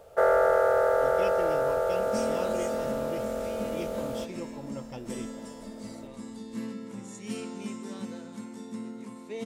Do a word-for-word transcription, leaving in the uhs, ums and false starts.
El cráter del volcán se abre al noreste y es conocido como una caldereta.